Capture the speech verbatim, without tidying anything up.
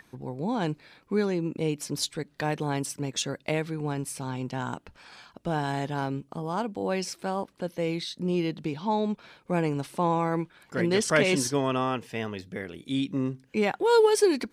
World War One really made some strict guidelines to make sure everyone signed up. But um, a lot of boys felt that they sh- needed to be home running the farm. Great In this Depression's case, going on. Families barely eating. Yeah. Well, it wasn't a